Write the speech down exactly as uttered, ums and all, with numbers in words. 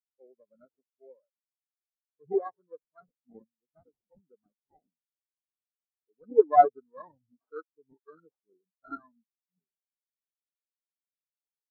told of Onesimus, for he often requested me and was not ashamed of my pain. But when he arrived in Rome, he searched for me earnestly and found me.